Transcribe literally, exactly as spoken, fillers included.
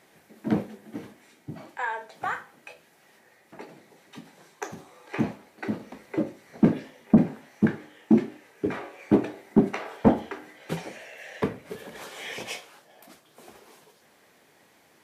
and back.